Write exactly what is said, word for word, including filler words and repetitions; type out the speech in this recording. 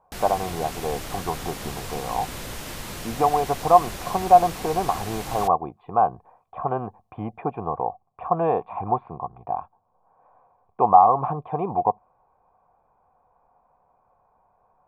라는 이야기를 종종 들을 수 있는데요. 이 경우에서처럼 편이라는 표현을 많이 사용하고 있지만 편은 비표준어로 편을 잘못 쓴 겁니다. 또 마음 한켠이 무겁